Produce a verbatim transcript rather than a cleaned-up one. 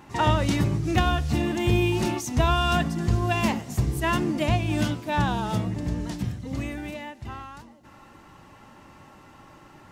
Oh, you can go to the east, go to the west, someday you'll come.